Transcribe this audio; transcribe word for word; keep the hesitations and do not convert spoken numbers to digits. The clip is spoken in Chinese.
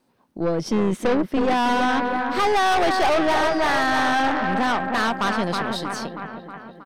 我是 Sophia，Hello， 我是欧拉拉。你看大家发现了什么事情？